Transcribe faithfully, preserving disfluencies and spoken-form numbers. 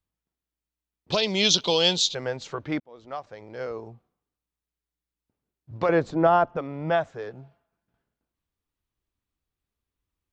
Playing musical instruments for people is nothing new, but it's not the method